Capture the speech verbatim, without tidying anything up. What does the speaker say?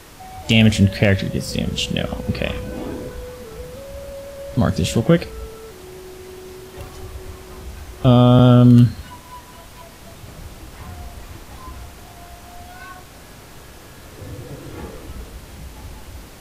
Damage and character gets damaged. No. Okay. Mark this real quick. Um...